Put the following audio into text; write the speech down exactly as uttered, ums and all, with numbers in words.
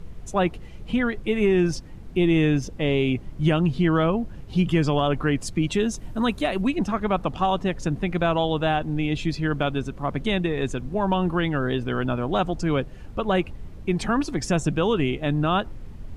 It's like here it is. It is a young hero. He gives a lot of great speeches. And like, yeah, we can talk about the politics and think about all of that and the issues here about is it propaganda, is it warmongering, or is there another level to it? But like, in terms of accessibility and not